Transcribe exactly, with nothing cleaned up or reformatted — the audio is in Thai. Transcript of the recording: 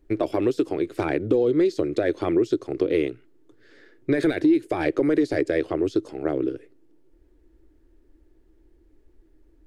ต่อความรู้สึกของอีกฝ่ายโดยไม่สนใจความรู้สึกของตัวเองในขณะที่อีกฝ่ายก็ไม่ได้ใส่ใจความรู้สึกของเราเลย